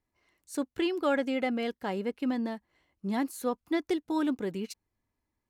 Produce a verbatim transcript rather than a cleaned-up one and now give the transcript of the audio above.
supreme കോടതിയുടെ മേൽ കൈവയ്ക്കുമെന്ന് ഞാൻ സ്വപ്നത്തിൽ പോലും പ്രതീക്ഷി